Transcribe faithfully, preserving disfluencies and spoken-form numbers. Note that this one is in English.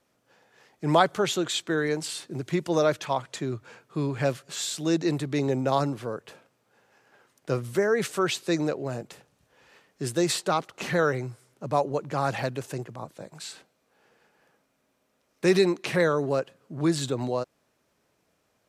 In my personal experience, in the people that I've talked to who have slid into being a non-vert, the very first thing that went is they stopped caring about what God had to think about things. They didn't care what wisdom was.